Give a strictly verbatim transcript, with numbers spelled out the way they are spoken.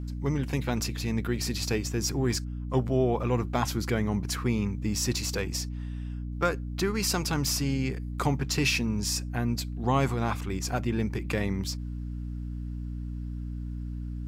When we think of antiquity in the Greek city-states, there's always a war, a lot of battles going on between these city-states. But do we sometimes see competitions and rival athletes at the Olympic Games?